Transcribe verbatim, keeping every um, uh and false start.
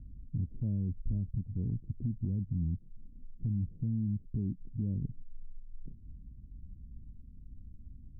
and try as practicable to keep regiments from the same state together.